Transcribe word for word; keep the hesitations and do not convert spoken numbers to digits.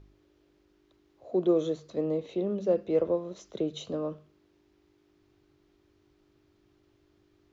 художественный фильм за первого встречного